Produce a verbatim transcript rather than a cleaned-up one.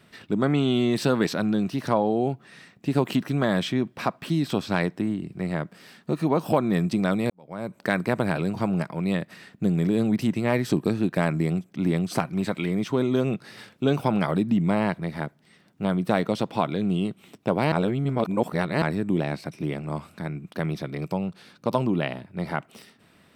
หรือมันมีเซอร์วิสอันนึงที่เขาที่เขาคิดขึ้นมาชื่อ Puppy Society นะครับก็คือว่าคนเนี่ยจริงๆแล้วเนี่ยบอกว่าการแก้ปัญหาเรื่องความเหงาเนี่ยหนึ่งในเรื่องวิธีที่ง่ายที่สุดก็คือการเลี้ยงเลี้ยงสัตว์มีสัตว์เลี้ยงที่ช่วยเรื่องเรื่องความเหงาได้ดีมากนะครับงานวิจัยก็ซัพพอร์ตเรื่องนี้แต่ว่าแล้วมีนกการอาที่จะดูแลสัตว์เลี้ยงเนาะการการมีสัตว์เลี้ยงต้องก็ต้องดูแลนะครับ